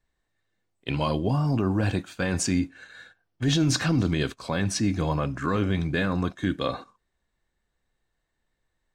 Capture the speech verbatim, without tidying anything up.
In my wild erratic fancy, visions come to me of Clancy gone a droving down the Cooper.